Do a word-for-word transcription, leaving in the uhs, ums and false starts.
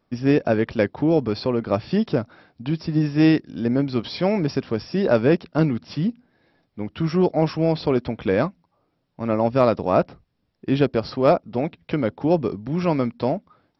avec la courbe sur le graphique, d'utiliser les mêmes options, mais cette fois-ci avec un outil. Donc toujours en jouant sur les tons clairs, en allant vers la droite, et j'aperçois donc que ma courbe bouge en même temps